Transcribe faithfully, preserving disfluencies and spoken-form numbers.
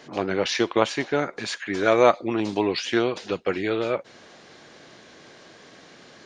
La negació clàssica és cridada una involució de període.